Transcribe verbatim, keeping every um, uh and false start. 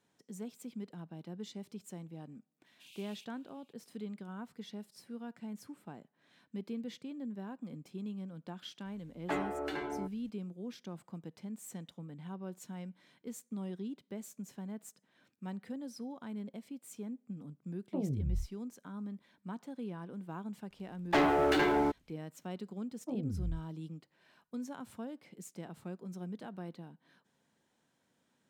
sechzig Mitarbeiter beschäftigt sein werden. Der Standort ist für den Graf-Geschäftsführer kein Zufall. Mit den bestehenden Werken in Teningen und Dachstein im Elsass sowie dem Rohstoffkompetenzzentrum in Herbolzheim ist Neuried bestens vernetzt. Man könne so einen effizienten und möglichst emissionsarmen Material- und Warenverkehr ermöglichen. Der zweite Grund ist ebenso naheliegend. Unser Erfolg ist der Erfolg unserer Mitarbeiter.